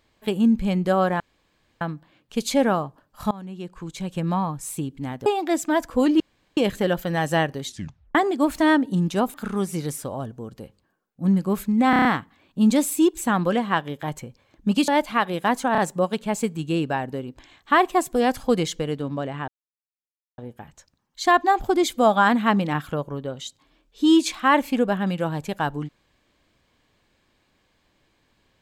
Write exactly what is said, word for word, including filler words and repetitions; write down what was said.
این پندارم که چرا خانه کوچک ما سیب ندارد. این قسمت کلی اختلاف نظر داشتیم. من میگفتم اینجا فقر رو زیر سوال برده. اون میگفت نه، اینجا سیب سمبل حقیقته. میگه باید حقیقت رو از باغ کس دیگه ای برداریم. هر کس باید خودش بره دنبال حقیقت. شبنم خودش واقعا همین اخلاق رو داشت. هیچ حرفی رو به همین راحتی قبول